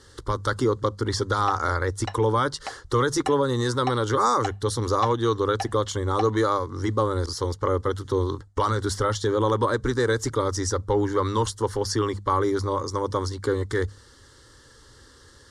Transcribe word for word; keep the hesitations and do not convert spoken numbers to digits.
taký odpad, ktorý sa dá recyklovať. To recyklovanie neznamená, že, á, že to som zahodil do recyklačnej nádoby a vybavené som spravil pre túto planetu strašne veľa, lebo aj pri tej recyklácii sa používa množstvo fosílnych palív, znova, znova tam vznikajú nejaké